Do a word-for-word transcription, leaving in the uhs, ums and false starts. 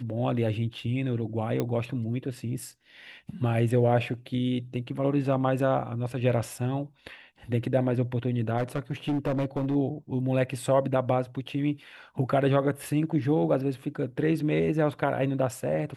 bom ali, Argentina, Uruguai, eu gosto muito, assim, s- mas eu acho que tem que valorizar mais a, a nossa geração, tem que dar mais oportunidade, só que os times também, quando o, o moleque sobe da base pro time, o cara joga cinco jogos, às vezes fica três meses, aí, os cara, aí não dá certo,